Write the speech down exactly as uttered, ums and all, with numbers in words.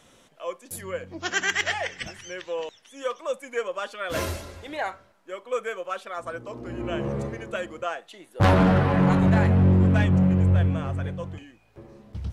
I'll teach you well. Hey, this neighbor. See your clothes still there, Baba Shana like this. You mean now? Your clothes there, Baba Shana, as I talk to you now. In two minutes time you go die. Jesus. I go die. You go die in two minutes time now as I talk to you.